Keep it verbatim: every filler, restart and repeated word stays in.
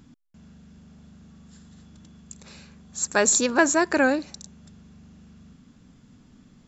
спасибо за кровь